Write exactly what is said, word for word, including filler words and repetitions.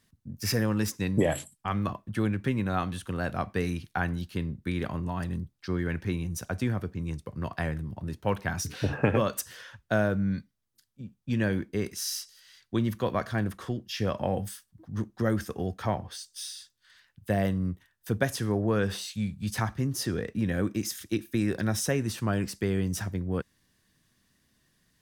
just anyone listening, yeah. I'm not drawing an opinion on that. I'm just going to let that be, and you can read it online and draw your own opinions. I do have opinions, but I'm not airing them on this podcast. But, um, you know, it's when you've got that kind of culture of g- growth at all costs, then for better or worse, you you tap into it. You know, it's it feel, and I say this from my own experience, having worked